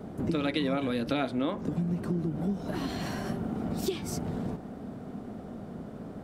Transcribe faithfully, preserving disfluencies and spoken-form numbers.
Entonces habrá que llevarlo ahí atrás, ¿no?